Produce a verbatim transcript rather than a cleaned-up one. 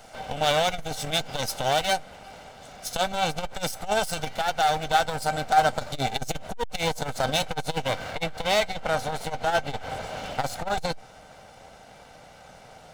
o maior investimento da história. Estamos no pescoço de cada unidade orçamentária para que executem esse orçamento, ou seja, entreguem para a sociedade as coisas